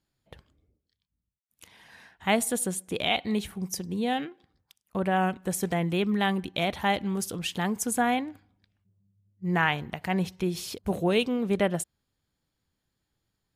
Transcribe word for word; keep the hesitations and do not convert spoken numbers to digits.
Heißt das, dass Diäten nicht funktionieren oder dass du dein Leben lang Diät halten musst, um schlank zu sein? Nein, da kann ich dich beruhigen, weder das